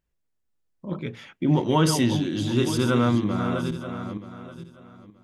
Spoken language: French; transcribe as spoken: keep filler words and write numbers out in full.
Ok. Et moi, moi aussi, j'ai j'ai- j'ai la même, euh,